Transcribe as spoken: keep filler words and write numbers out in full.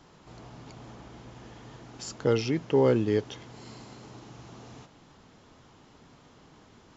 скажи туалет